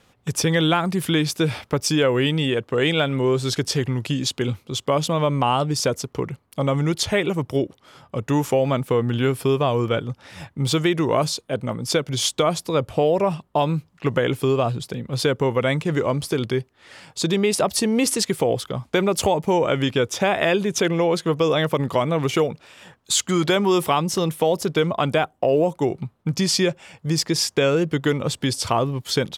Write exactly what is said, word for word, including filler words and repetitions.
Jeg tænker, at langt de fleste partier er jo enige i, at på en eller anden måde, så skal teknologi i spil. Så spørgsmålet er, hvor meget vi satser på det. Og når vi nu taler forbrug, og du er formand for Miljø- og Fødevareudvalget, så ved du også, at når man ser på de største rapporter om globale fødevaresystem, og ser på, hvordan kan vi omstille det, så de mest optimistiske forskere, dem der tror på, at vi kan tage alle de teknologiske forbedringer fra den grønne revolution, skyde dem ud i fremtiden, fortsætte dem, og endda overgå dem. De siger, at vi skal stadig begynde at spise tredive procent